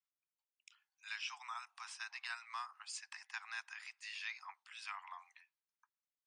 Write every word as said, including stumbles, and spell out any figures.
Le journal possède également un site internet rédigé en plusieurs langues.